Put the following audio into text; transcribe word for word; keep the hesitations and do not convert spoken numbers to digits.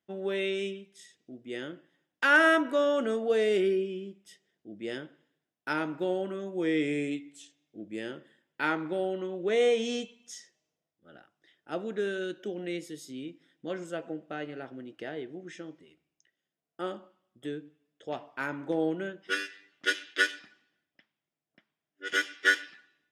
wait, ou bien I'm gonna wait, ou bien I'm gonna wait, ou bien I'm gonna wait. Voilà. À vous de tourner ceci. Moi, je vous accompagne à l'harmonica et vous, vous chantez. un, deux, trois. I'm gonna...